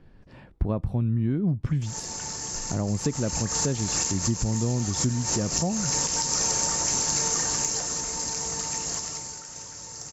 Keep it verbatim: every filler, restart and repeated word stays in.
pour apprendre mieux ou plus vite. Alors on sait que l'apprentissage est dépendant de celui qui apprend.